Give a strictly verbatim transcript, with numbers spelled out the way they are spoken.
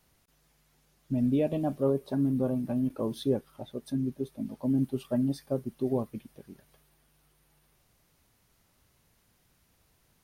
Mendiaren aprobetxamenduaren gaineko auziak jasotzen dituzten dokumentuz gainezka ditugu agiritegiak.